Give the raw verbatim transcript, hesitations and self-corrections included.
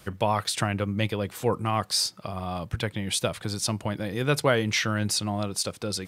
your box, trying to make it like Fort Knox, uh, protecting your stuff. Because at some point, that's why insurance and all that stuff does